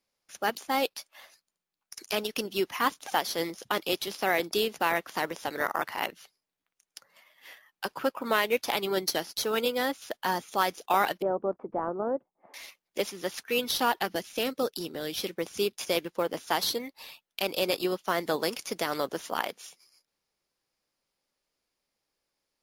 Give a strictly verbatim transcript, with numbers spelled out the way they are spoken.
website, and you can view past sessions on H S R N D's VIREX Cyber Seminar Archive. A quick reminder to anyone just joining us, uh, slides are available to download. This is a screenshot of a sample email you should have received today before the session, and in it you will find the link to download the slides.